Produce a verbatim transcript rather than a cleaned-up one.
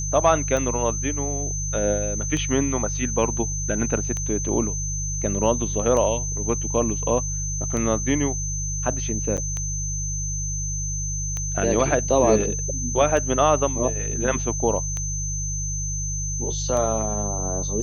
طبعا كان رونالدينو آه مفيش منه مثيل برضه، لان انت نسيت تقوله. كان رونالدو الظاهره اه، روبرتو كارلوس اه، لكن رونالدينيو محدش ينساه. ده يعني اكيد واحد طبعا. آه، واحد من اعظم آه، اللي لمسوا الكوره. بص يا صديقي،